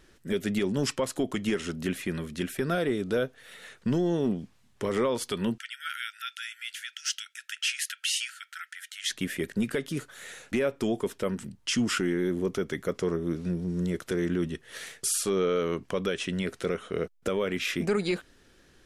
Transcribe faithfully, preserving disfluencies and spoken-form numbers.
это дело. Ну уж поскольку держат дельфинов в дельфинарии, да, ну, пожалуйста, ну, понимаю, надо иметь в виду, что это чисто психотерапевтический эффект. Никаких биотоков, там, чуши вот этой, которую некоторые люди с подачи некоторых товарищей других